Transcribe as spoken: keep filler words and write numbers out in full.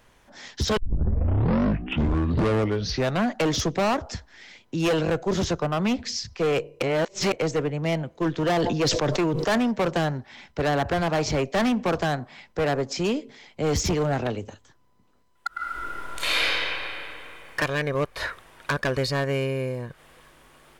Solidaritat Valenciana, el suport i els recursos econòmics que aquest esdeveniment cultural i esportiu tan important per a la Plana Baixa i tan important per a Betxí eh, sigui una realitat. Carla Nebot, alcaldessa de,